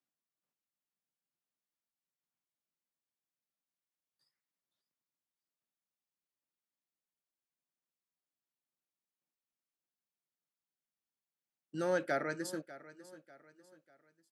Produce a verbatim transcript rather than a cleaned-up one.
No, el carro es de seguro.